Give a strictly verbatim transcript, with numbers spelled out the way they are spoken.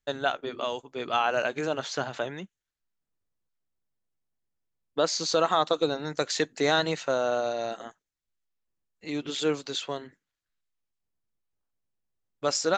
لا، بيبقى بيبقى على الأجهزة نفسها، فاهمني. بس الصراحة أعتقد إن أنت كسبت يعني، ف you deserve this one. بس لا،